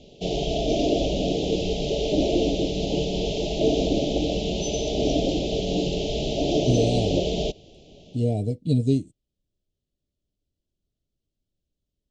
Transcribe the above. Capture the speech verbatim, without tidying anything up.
Yeah, yeah. The, you know the